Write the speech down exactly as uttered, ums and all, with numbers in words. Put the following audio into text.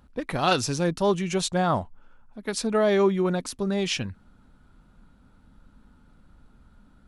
Because, as I told you just now, I consider I owe you an explanation.